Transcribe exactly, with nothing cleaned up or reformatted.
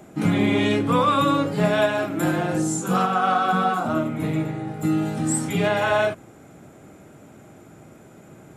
Ми будемо з вами свят.